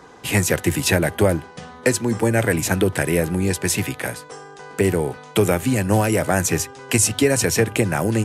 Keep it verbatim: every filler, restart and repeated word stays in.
La inteligencia artificial actual es muy buena realizando tareas muy específicas, pero todavía no hay avances que siquiera se acerquen a una